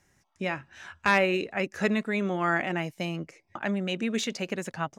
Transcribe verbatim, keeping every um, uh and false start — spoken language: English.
Yeah, I I couldn't agree more, and I think I mean, maybe we should take it as a compliment